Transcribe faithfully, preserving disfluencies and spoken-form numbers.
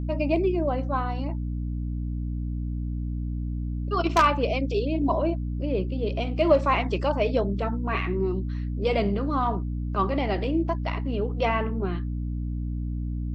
Cái cái dính cái wifi á. Cái wifi thì em chỉ mỗi cái gì cái gì em cái wifi em chỉ có thể dùng trong mạng gia đình đúng không? Còn cái này là đến tất cả nhiều quốc gia luôn mà.